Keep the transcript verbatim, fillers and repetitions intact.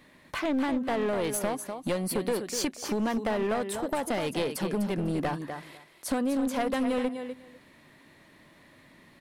팔만 달러에서 연소득 십구만 달러 초과자에게 적용됩니다. 전임 자유당 연립